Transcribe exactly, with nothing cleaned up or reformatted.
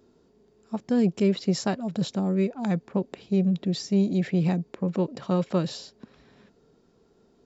after he gave his side of the story I probed him to see if he had provoked her first